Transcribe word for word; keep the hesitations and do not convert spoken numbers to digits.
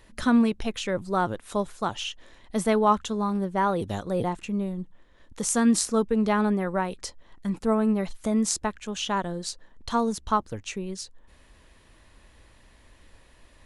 comely picture of love at full flush as they walked along the valley that late afternoon, the sun sloping down on their right and throwing their thin spectral shadows, tall as poplar trees,